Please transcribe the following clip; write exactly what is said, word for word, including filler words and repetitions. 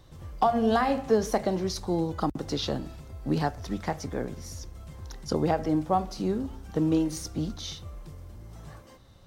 Unlike the secondary school competition, we have three categories. So we have the impromptu, the main speech,